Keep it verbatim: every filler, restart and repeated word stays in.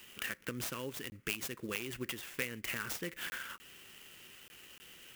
protect themselves in basic ways, which is fantastic.